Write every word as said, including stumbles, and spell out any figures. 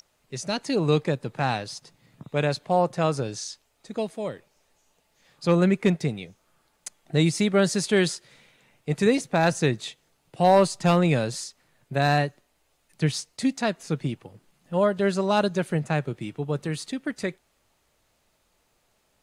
is not to look at the past, but as Paul tells us, to go forward. So let me continue. Now you see, brothers and sisters, in today's passage, Paul's telling us that there's two types of people, or there's a lot of different type of people, but there's two particular